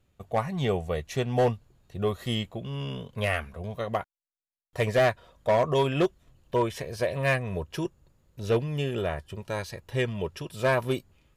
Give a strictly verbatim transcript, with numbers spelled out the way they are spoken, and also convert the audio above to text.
quá nhiều về chuyên môn thì đôi khi cũng nhàm, đúng không các bạn? Thành ra có đôi lúc tôi sẽ rẽ ngang một chút, giống như là chúng ta sẽ thêm một chút gia vị